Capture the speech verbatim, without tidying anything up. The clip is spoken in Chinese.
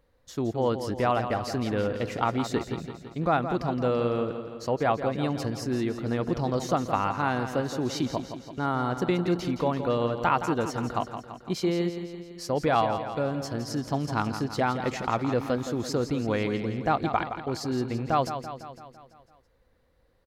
数或指标来表示你的 H R V 水平。尽管不同的手表跟应用程式有可能有不同的算法和分数系统，那这边就提供一个大致的参考。一些手表跟程式通常是将 H R V 的分数设定为零到一百，或是零到